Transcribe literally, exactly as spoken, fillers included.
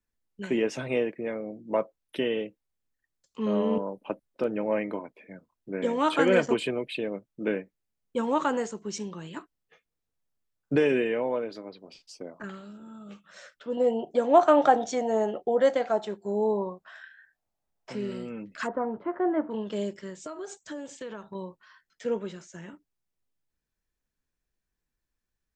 그 네. 예상에 그냥 맞게 음. 어 봤던 영화인 것 같아요. 네. 최근에 영화관에서 보신 혹시 영화 네. 영화관에서 보신 거예요? 네네. 영화관에서 가서 봤었어요. 아. 저는 영화관 간 지는 오래돼 가지고 그 음. 가장 최근에 본 게 그 서브스탄스라고 들어보셨어요?